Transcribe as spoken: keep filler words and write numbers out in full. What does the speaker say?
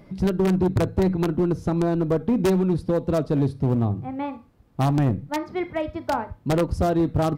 ఇచ్చినటువంటి ప్రత్యేకమైనటువంటి సమయాన్ని బట్టి దేవునికి స్తోత్రాలు చెల్లిస్తూ ఉన్నాను. ఆమేన్. ఆమేన్. Once we'll pray to God. మరొకసారి ప్రార్థన